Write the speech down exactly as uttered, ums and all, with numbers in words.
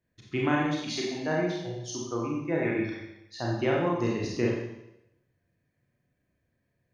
primarios y secundarios en su provincia de origen, Santiago del Estero.